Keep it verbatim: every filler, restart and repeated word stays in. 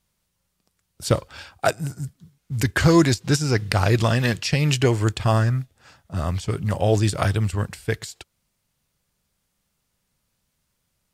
So uh, the code is, this is a guideline, and it changed over time. Um, so, you know, all these items weren't fixed